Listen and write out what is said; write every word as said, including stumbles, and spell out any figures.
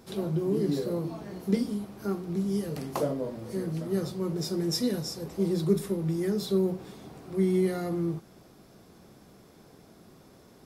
Doe is uh, B E, um, B E L. And yes, what Mister Mencias, I think he's good for B E L. So we. Um,